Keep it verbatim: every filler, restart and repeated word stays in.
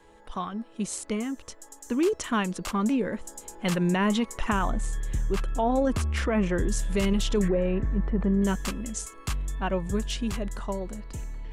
Upon he stamped three times upon the earth, and the magic palace, with all its treasures, vanished away into the nothingness out of which he had called it.